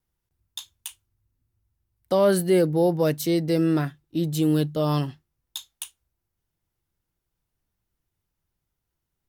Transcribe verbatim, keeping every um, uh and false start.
Tọzdee bụ ụbọchị dị mma iji nweta ọrụ.